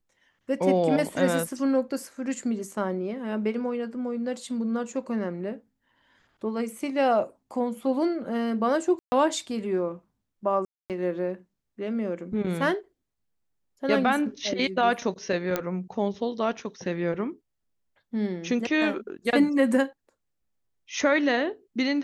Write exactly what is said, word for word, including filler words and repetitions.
Ve tepkime Oo, süresi evet. sıfır nokta sıfır üç milisaniye. Yani benim oynadığım oyunlar için bunlar çok önemli. Dolayısıyla konsolun e, bana çok yavaş geliyor bazı şeyleri. Bilemiyorum. Hmm. Sen? Sen Ya ben hangisini şeyi tercih daha ediyorsun? çok seviyorum. Konsol daha çok seviyorum. Hmm. Çünkü Neden? ya Senin neden? şöyle, birincisi